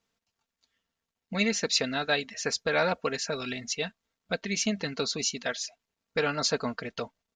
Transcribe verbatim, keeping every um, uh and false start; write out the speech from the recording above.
Muy decepcionada y desesperada por esa dolencia, Patricia intentó suicidarse, pero no se concretó.